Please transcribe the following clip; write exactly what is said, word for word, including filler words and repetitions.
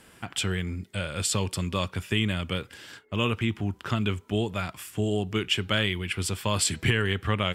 chapter in uh, Assault on Dark Athena, but a lot of people kind of bought that for Butcher Bay, which was a far superior product.